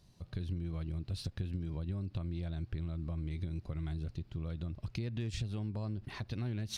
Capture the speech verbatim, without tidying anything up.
a közművagyont, azt a közművagyont, ami jelen pillanatban még önkormányzati tulajdon. A kérdés azonban, hát nagyon egyszerű,